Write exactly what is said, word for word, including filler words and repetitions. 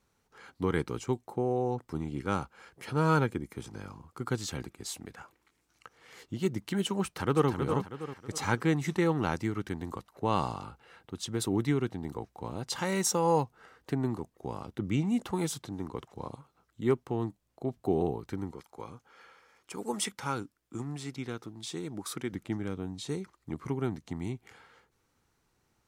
노래도 좋고 분위기가 편안하게 느껴지네요. 끝까지 잘 듣겠습니다. 이게 느낌이 조금씩 다르더라고요. 다르더라, 다르더라, 다르더라. 작은 휴대용 라디오로 듣는 것과 또 집에서 오디오로 듣는 것과 차에서 듣는 것과 또 미니통에서 듣는 것과 이어폰 꽂고 듣는 것과 조금씩 다 음질이라든지 목소리의 느낌이라든지 프로그램 느낌이